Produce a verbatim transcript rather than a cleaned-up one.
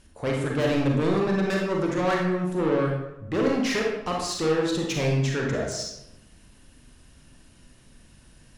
Quite forgetting the broom in the middle of the drawing room floor, Billy tripped upstairs to change her dress.